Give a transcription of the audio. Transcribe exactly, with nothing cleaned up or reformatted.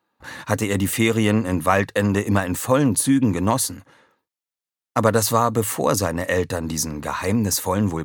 hatte er die Ferien in Waldende immer in vollen Zügen genossen. Aber das war bevor seine Eltern diesen geheimnisvollen, wohl